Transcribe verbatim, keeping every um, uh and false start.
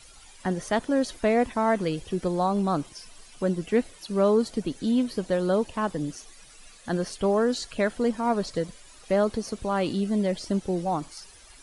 and the settlers fared hardly through the long months when the drifts rose to the eaves of their low cabins, and the stores, carefully harvested, failed to supply even their simple wants.